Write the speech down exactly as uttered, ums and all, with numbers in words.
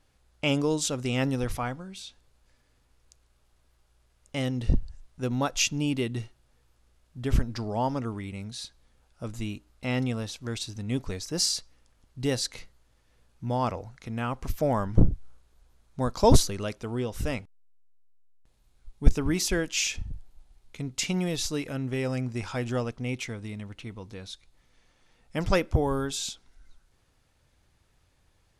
angles of the annular fibers and the much needed different durometer readings of the annulus versus the nucleus, this disc model can now perform more closely like the real thing. With the research continuously unveiling the hydraulic nature of the intervertebral disc, end plate pores